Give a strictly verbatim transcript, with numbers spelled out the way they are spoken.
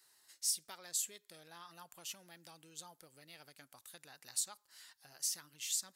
Si par la suite, l'an prochain ou même dans deux ans, on peut revenir avec un portrait de la, de la sorte, euh, c'est enrichissant